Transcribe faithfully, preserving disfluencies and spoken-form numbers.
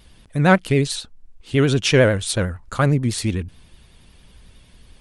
In that case, here is a chair, sir. Kindly be seated.